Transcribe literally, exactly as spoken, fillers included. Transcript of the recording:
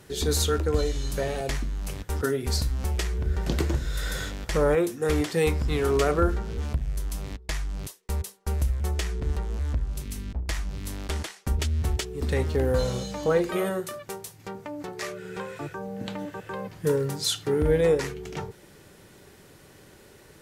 It's just circulating bad grease. Alright, now you take your lever. You take your uh, plate here and screw it in.